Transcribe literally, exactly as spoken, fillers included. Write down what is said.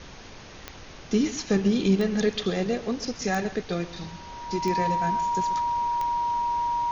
Dies verlieh ihnen rituelle und soziale Bedeutung, die die Relevanz des